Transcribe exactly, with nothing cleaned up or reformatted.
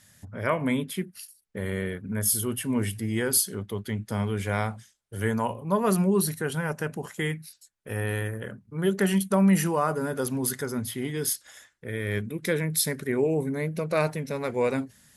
Realmente, eh, nesses últimos dias eu estou tentando já ver no novas músicas, né, até porque, eh, meio que a gente dá uma enjoada, né, das músicas antigas, eh, do que a gente sempre ouve, né, então estava tentando agora